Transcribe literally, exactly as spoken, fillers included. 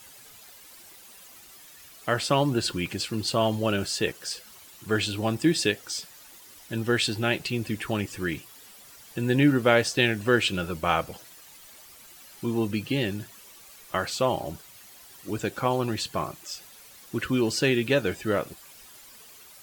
Our psalm this week is from Psalm one oh six, verses one through six, and verses nineteen through twenty-three, in the New Revised Standard Version of the Bible. We will begin our psalm with a call and response, which we will say together throughout the